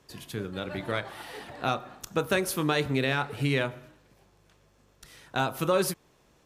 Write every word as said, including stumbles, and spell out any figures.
to them, that'd be great. Uh, but thanks for making it out here. Uh, for those of